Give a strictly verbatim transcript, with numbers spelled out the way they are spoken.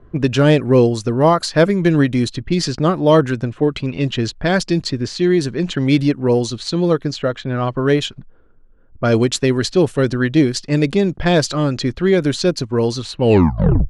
The giant rolls, the rocks, having been reduced to pieces not larger than fourteen inches, passed into the series of intermediate rolls of similar construction and operation, by which they were still further reduced, and again passed on to three other sets of rolls of smaller